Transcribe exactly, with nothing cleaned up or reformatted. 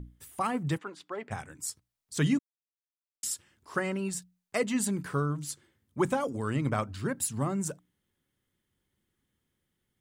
five different spray patterns, so you crannies, edges, and curves without worrying about drips, runs,